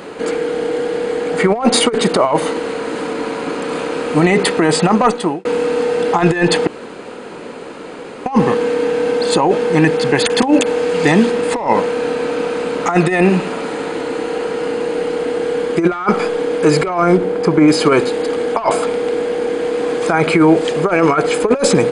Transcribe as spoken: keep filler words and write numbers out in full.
If you want to switch it off, we need to press number two and then to press number. So you need to press two, then four, and then the lamp is going to be switched off. Thank you very much for listening.